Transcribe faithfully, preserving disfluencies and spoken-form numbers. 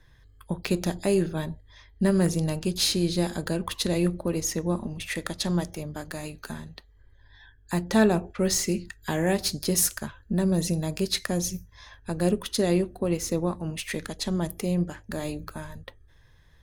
Oketa Ivan n'amazina g'ekishaija agarikukirayo kukoresibwa omu kicweka ky'amatemba ga Uganda. Atala Prosy Arach Jessica n'amazina g'ekikazi agarikukirayo kukoresibwa omu kicweka ky'amatemba ga Uganda.